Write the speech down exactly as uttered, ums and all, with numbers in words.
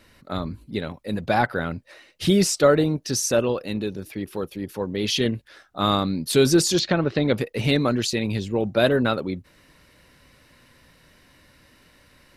um, you know, in the background. He's starting to settle into the three four three formation. Um, so is this just kind of a thing of him understanding his role better now that we've